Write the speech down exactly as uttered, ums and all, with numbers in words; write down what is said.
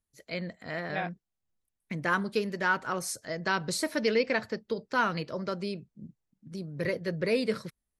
En, uh, ja. en daar moet je inderdaad als... Uh, daar beseffen die leerkrachten totaal niet. Omdat die, die bre- dat brede gevoel